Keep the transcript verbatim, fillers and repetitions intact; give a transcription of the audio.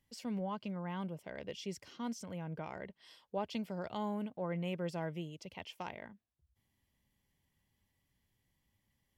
just from walking around with her that she's constantly on guard, watching for her own or a neighbor's R V to catch fire.